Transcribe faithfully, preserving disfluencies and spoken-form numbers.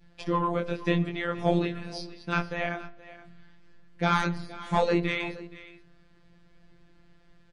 pure with a thin veneer of holiness, is not there. God's holy days